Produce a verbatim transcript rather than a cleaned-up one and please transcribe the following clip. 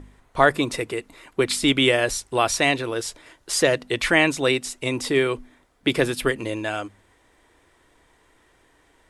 parking ticket, which C B S Los Angeles said it translates into, because it's written in um,